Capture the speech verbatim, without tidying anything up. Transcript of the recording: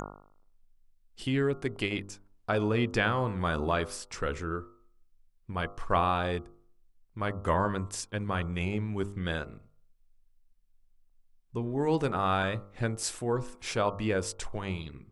Here at the gate, I lay down my life's treasure, my pride, my garments, and my name with men. The world and I henceforth shall be as twain.